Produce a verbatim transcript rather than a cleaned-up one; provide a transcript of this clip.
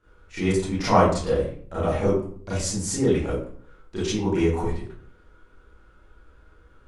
She is to be tried today, and I hope, I sincerely hope, that she will be acquitted.